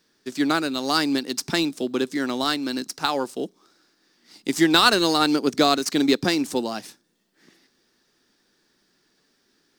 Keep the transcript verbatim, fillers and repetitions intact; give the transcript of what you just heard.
If you're not in alignment, it's painful, but if you're in alignment, it's powerful. If you're not in alignment with God, it's going to be a painful life.